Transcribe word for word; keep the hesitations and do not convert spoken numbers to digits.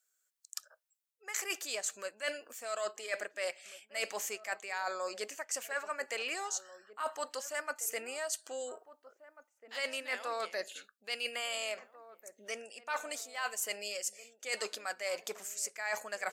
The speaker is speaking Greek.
Μέχρι εκεί, ας πούμε. Δεν θεωρώ ότι έπρεπε να υποθεί κάτι άλλο, γιατί θα ξεφεύγαμε τελείως από το θέμα της ταινίας που δεν είναι το τέτοιο. Δεν είναι... Δεν... Υπάρχουν χιλιάδες ταινίες και ντοκιμαντέρ και που φυσικά έχουν γραφτεί